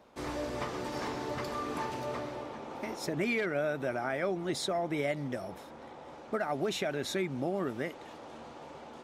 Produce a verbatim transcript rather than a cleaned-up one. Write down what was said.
It's an era that I only saw the end of, but I wish I'd have seen more of it.